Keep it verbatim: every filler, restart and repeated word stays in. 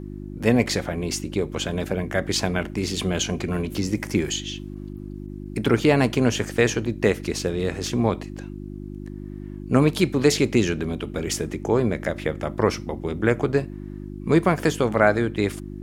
Δεν εξαφανίστηκε όπως ανέφεραν κάποιες αναρτήσεις μέσων κοινωνικής δικτύωσης. Η τροχή ανακοίνωσε χθες ότι τέθηκε σε διαθεσιμότητα. Νομικοί που δεν σχετίζονται με το περιστατικό ή με κάποια από τα πρόσωπα που εμπλέκονται μου είπαν χθες το βράδυ ότι